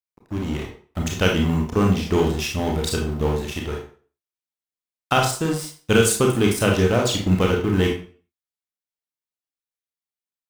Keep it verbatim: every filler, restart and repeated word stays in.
bucurie. Am citat din Cronici douăzeci și nouă, versetul douăzeci și doi. Astăzi, răsfățul exagerat și cumpărăturile